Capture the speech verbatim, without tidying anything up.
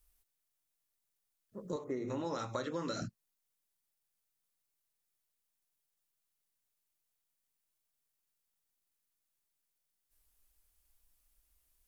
Ok, vamos lá, pode mandar.